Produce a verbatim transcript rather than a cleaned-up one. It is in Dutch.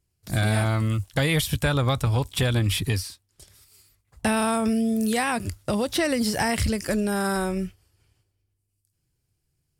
Um, ja. Kan je eerst vertellen wat de Hot Challenge is? Um, ja, de Hot Challenge is eigenlijk een... Uh,